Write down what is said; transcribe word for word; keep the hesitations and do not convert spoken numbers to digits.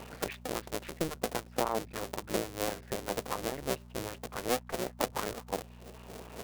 что значительно потенциал для углубления взаимодополняемости между проверками онлайн-курсов.